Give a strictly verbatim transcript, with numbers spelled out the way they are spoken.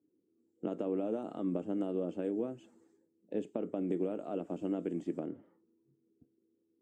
La teulada, amb vessant a dues aigües, és perpendicular a la façana principal.